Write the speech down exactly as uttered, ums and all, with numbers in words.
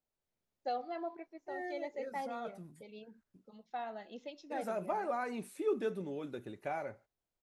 Então, não é uma profissão que ele É, aceitaria, exato. que ele, como fala, Exato. incentivaria, Vai né? lá, enfia o dedo no olho daquele cara.